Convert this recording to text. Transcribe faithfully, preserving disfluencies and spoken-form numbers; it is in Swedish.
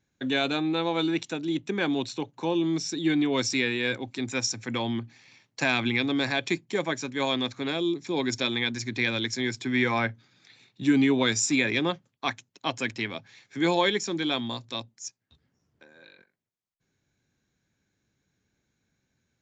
Den var väl riktad lite mer mot Stockholms juniorserie och intresse för de tävlingarna. Men här tycker jag faktiskt att vi har en nationell frågeställning att diskutera, liksom just hur vi gör juniorserierna attraktiva. För vi har ju liksom dilemmat att